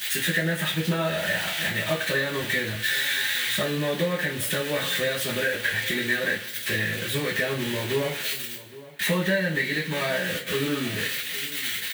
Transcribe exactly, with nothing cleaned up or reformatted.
الفكره انها صاحبتنا يعني اكتر يعني وكده. فالموضوع كان مستوح وهي اصلا بدات تحكي لي ان هي بدات ذوقت يعني من الموضوع. فقلت لها لما يجي لك قولوا